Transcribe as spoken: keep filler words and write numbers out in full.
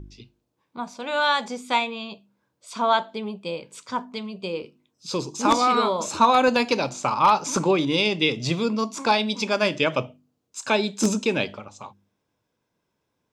まあそれは実際に触ってみて、使ってみて。そうそう、触、触るだけだとさ、あ、すごいね。で、自分の使い道がないとやっぱ使い続けないからさ。